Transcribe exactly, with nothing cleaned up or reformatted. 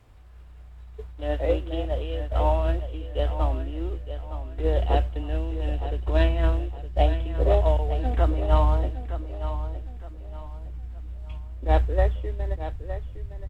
Regina is on. That's on mute. That's on. Good afternoon, Minister Graham. Thank you for always coming on. Coming on. Coming on. God bless you, Minister. God bless you, Minister.